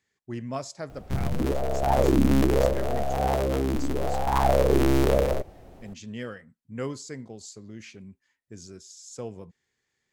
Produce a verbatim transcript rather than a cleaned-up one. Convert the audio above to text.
We must have the power to engineering. No single solution is a silver